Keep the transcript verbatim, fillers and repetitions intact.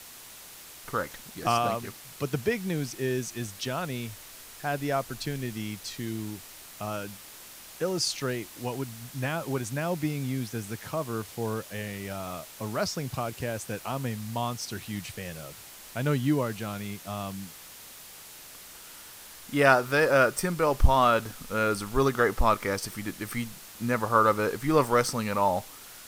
Correct. Yes, um, thank you. But the big news is, is Johnny had the opportunity to uh, illustrate what would now what is now being used as the cover for a uh, a wrestling podcast that I'm a monster huge fan of. I know you are, Johnny. Um, yeah, they, uh, Tim Bell Pod uh, is a really great podcast. If you did, if you never heard of it, if you love wrestling at all,